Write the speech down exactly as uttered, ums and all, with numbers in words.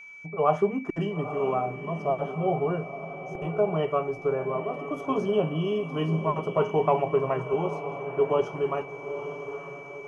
Eu acho um crime aquilo lá. Nossa, eu acho um horror. Sem tamanho aquela mistura. Eu gosto do cuscuzinho ali. De vez em quando você pode colocar alguma coisa mais doce. Eu gosto de comer mais